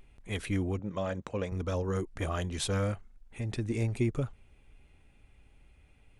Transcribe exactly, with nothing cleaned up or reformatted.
"If you wouldn't mind pulling the bell rope behind you, sir," hinted the innkeeper.